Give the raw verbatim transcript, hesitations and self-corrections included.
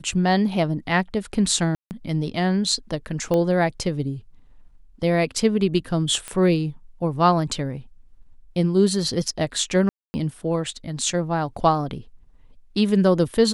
which men have an active concern in the ends that control their activity. Their activity becomes free or voluntary and loses its externally enforced and servile quality, even though the physical